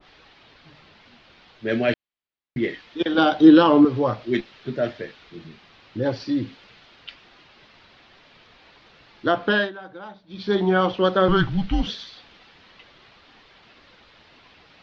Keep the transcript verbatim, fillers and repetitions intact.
Mais moi, je bien. Et là, et là, on me voit. Oui, tout à fait. Merci. La paix et la grâce du Seigneur soient avec vous tous.